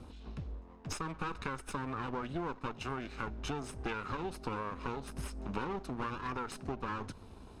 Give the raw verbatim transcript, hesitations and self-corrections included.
Some podcasts on our Europa jury had just their host or hosts vote, while others pulled out.